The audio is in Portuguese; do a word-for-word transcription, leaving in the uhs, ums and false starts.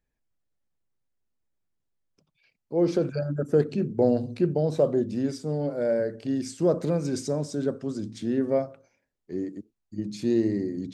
Poxa, Jennifer, que bom, que bom saber disso, é, que sua transição seja positiva e, e te, e